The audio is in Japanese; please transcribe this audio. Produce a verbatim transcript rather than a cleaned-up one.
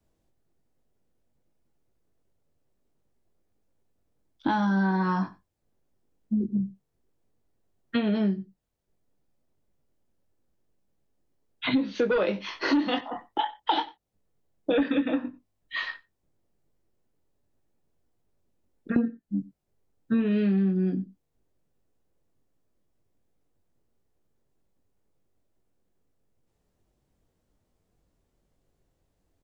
ああ、うんうん。うんうん。すごい。うんうんうんうん。